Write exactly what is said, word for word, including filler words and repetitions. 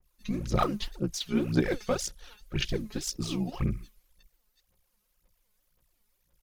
den Sand, als würden sie etwas Bestimmtes suchen.